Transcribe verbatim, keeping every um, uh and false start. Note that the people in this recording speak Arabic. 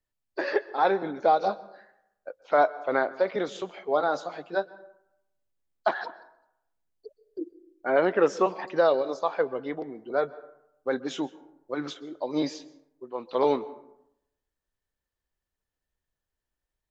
عارف البتاع ده. ف... فانا فاكر الصبح وانا صاحي كده. انا فاكر الصبح كده وانا صاحي وبجيبه من الدولاب والبسه، والبس فيه القميص والبنطلون.